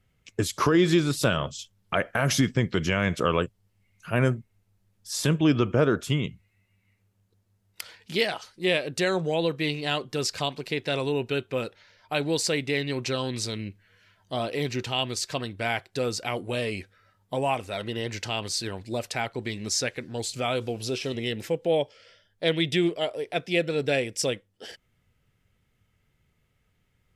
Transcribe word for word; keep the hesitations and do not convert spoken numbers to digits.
as crazy as it sounds, I actually think the Giants are like kind of simply the better team. Yeah, yeah. Darren Waller being out does complicate that a little bit, but I will say Daniel Jones and uh, Andrew Thomas coming back does outweigh a lot of that. I mean, Andrew Thomas, you know, left tackle being the second most valuable position in the game of football. And we do, uh, at the end of the day, it's like,